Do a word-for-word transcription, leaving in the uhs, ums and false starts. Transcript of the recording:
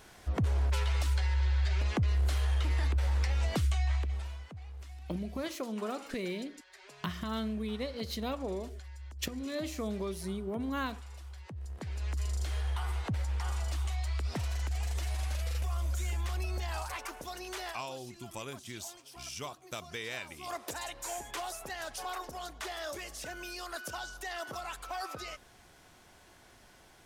omukweshongora kwe ahangwire ekirabo ky'omweshongozi w'omwaka. Alto-falantes J B L.